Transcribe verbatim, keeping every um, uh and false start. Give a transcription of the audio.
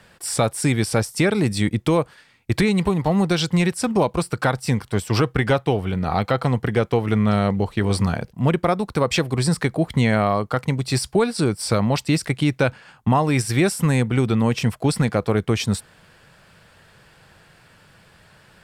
сациви со стерлядью, и то... И то я не помню, по-моему, даже это не рецепт был, а просто картинка, то есть уже приготовлено. А как оно приготовлено, бог его знает. Морепродукты вообще в грузинской кухне как-нибудь используются? Может, есть какие-то малоизвестные блюда, но очень вкусные, которые точно...